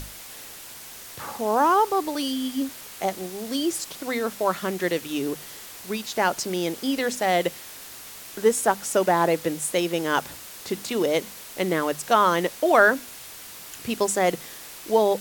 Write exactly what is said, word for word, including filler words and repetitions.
probably at least three or four hundred of you reached out to me and either said, this sucks so bad, I've been saving up to do it, and now it's gone. Or people said, well,